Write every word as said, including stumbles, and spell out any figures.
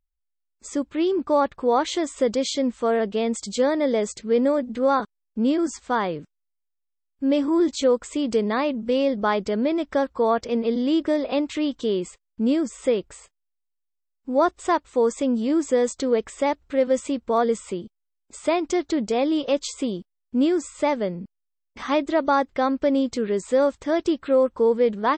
Supreme Court quashes sedition for against journalist Vinod Dua. News five. Mehul Choksi denied bail by Dominica court in illegal entry case. News six. WhatsApp forcing users to accept privacy policy. Center to Delhi H C. News seven. Hyderabad company to reserve thirty crore COVID vaccine